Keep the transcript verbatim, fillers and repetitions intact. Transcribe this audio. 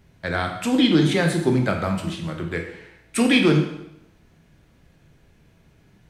哎啦，朱立伦现在是国民党党主席嘛，对不对？朱立伦